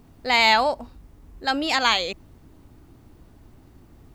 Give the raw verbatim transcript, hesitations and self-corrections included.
แล้วแล้วมีอะไร